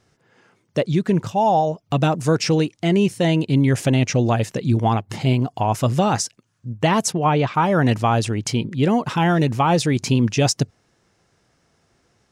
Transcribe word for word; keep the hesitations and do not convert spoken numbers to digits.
that you can call about virtually anything in your financial life that you want to ping off of us. That's why you hire an advisory team. You don't hire an advisory team just to